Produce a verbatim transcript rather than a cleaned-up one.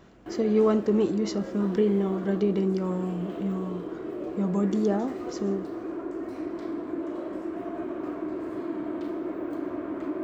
So you want to make use of your brain now rather than your your your body ah. So